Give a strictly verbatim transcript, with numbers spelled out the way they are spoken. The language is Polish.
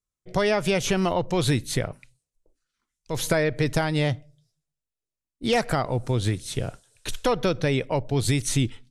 pojawia się opozycja. Powstaje pytanie, jaka opozycja? Kto do tej opozycji